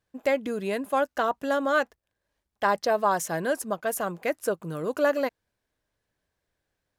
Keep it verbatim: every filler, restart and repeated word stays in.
तें ड्युरियन फळ कापलां मात, ताच्या वासानच म्हाका सामकें चकनळूंक लागलें.